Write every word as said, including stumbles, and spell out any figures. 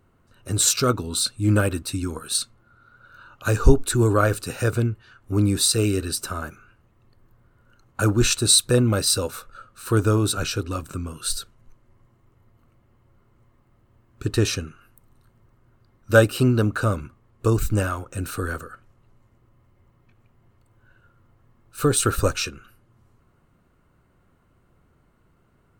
and struggles united to yours. I hope to arrive to heaven when you say it is time. I wish to spend myself for those I should love the most. Petition. Thy kingdom come, both now and forever. First reflection.